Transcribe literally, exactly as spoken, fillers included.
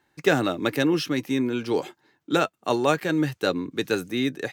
الكهنة ما كانوش ميتين من الجوع، لا، الله كان مهتم بتسديد